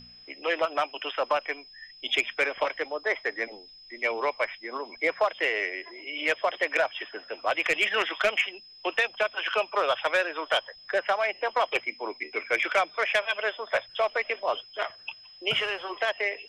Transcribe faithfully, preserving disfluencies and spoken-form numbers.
Noi n-am putut să batem nici experiențe foarte modeste din, din Europa și din lume. E foarte, e foarte grav ce se întâmplă. Adică nici nu jucăm și putem să jucăm prost, dar să avem rezultate. Că s-a mai întâmplat pe timpul lui Pitur, că jucam prost și aveam rezultate. Sau pe timpul altul. Da. Nici rezultate